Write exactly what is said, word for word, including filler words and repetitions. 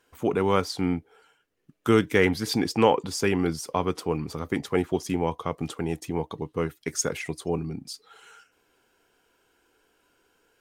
I thought there were some good games. Listen, it's not the same as other tournaments. Like I think twenty fourteen World Cup and twenty eighteen World Cup were both exceptional tournaments.